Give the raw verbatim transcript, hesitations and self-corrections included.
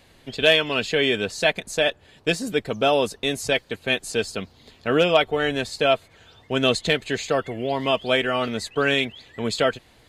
Today I'm going to show you the second set. This is the Cabela's Insect Defense System. I really like wearing this stuff when those temperatures start to warm up later on in the spring and we start to